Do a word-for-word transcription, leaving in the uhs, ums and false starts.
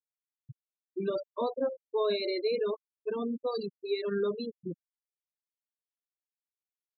Los otros coherederos pronto hicieron lo mismo.